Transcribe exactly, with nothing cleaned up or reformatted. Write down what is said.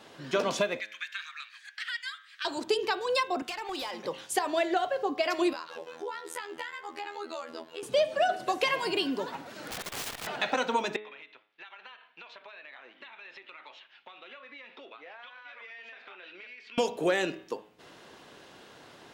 Yo no sé de qué tú me estás hablando. Ah, ¿no? Agustín Camuña porque era muy alto. Samuel López porque era muy bajo. Juan Santana porque era muy gordo. Y Steve Brooks porque era muy gringo. Espérate un momentito, mijito. La verdad no se puede negar. Déjame decirte una cosa. Cuando yo vivía en Cuba... Ya yo vienes con el mismo cuento.